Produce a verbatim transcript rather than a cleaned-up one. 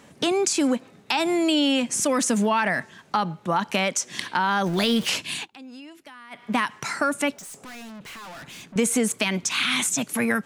into any source of water, a bucket, a lake, and you've got that perfect spraying power. This is fantastic for your